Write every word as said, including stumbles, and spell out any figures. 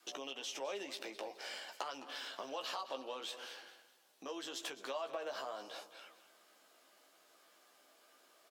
was going to destroy these people. And, and what happened was Moses took God by the hand,